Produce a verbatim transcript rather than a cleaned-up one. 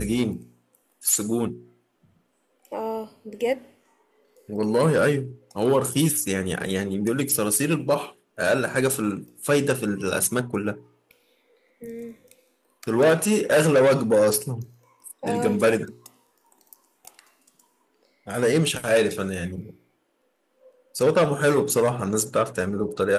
سجين في السجون. اه بجد. والله ايوه، هو رخيص يعني يعني بيقول لك صراصير البحر اقل حاجه في الفايده في الاسماك كلها. مم. دلوقتي اغلى وجبه اصلا اه. الجمبري ده. على ايه مش عارف انا يعني، بس هو طعمه حلو بصراحه، الناس بتعرف تعمله بطريقه